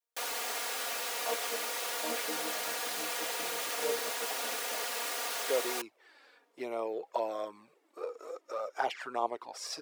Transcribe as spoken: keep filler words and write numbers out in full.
Study, you know, um, uh, uh, astronomical